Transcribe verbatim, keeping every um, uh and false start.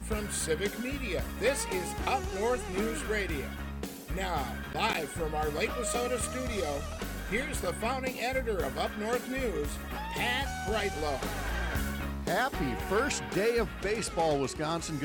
From Civic Media, this is Up North News Radio. Now, live from our Lake Wissota studio, here's the founding editor of Up North News, Pat Breitlow. Happy first day of baseball, Wisconsin.